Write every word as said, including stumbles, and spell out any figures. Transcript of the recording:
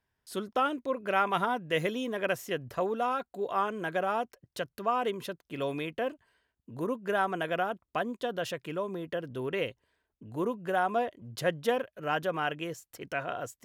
सुल्तान्पुर् ग्रामः देहलीनगरस्य धौला कुआन् नगरात् चत्वारिंशत् किलोमीटर्, गुरुग्रामनगरात् पञ्चदश किलोमीटर् दूरे गुरुग्रामझज्जर् राजमार्गे स्थितः अस्ति।